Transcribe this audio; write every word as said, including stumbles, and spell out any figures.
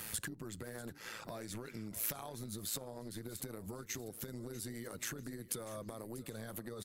Cooper's band. Uh, he's written thousands of songs. He just did a virtual Thin Lizzy uh, tribute uh, about a week and a half ago.